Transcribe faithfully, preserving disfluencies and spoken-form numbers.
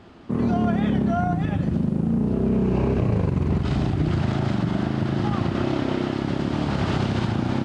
Go hit it, girl, hit it.